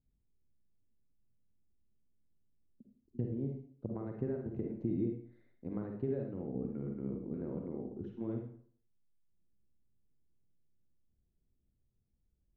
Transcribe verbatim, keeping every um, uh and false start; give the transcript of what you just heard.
جميل. طب معنى كده انك انت ايه، يعني معنى كده انه انه انه انه, إنه اسمه ايه.